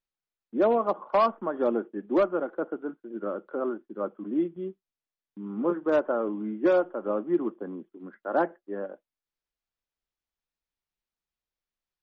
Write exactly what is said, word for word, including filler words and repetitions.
یو هغه خاص مجالس دی دوه زره کسه دلته کله چې راټولېږي موږ باید ویژه تدابیر ورته نیسو مشترک